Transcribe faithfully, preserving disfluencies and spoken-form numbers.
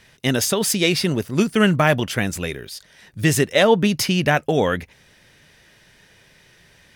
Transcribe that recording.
in association with Lutheran Bible Translators. Visit L B T dot org